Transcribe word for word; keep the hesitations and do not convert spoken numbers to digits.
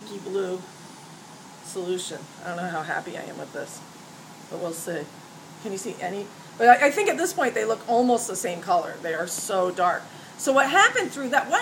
blue solution. I don't know how happy I am with this, but we'll see. Can you see any? But I, I think at this point they look almost the same color. They are so dark. So what happened through that? What